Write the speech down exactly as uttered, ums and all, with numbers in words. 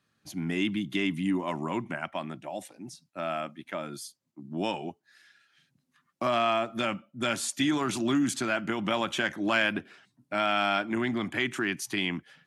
maybe gave you a roadmap on the Dolphins uh, because, whoa, uh, the the Steelers lose to that Bill Belichick-led uh, New England Patriots team.